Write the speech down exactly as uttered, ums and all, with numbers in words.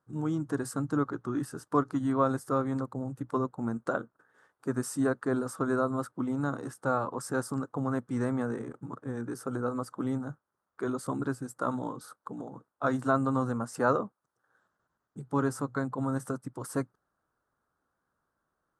Muy interesante lo que tú dices, porque yo igual estaba viendo como un tipo documental que decía que la soledad masculina está, o sea, es una, como una epidemia de, mo- eh, de soledad masculina, que los hombres estamos como aislándonos demasiado y por eso caen como en estas tipos sectas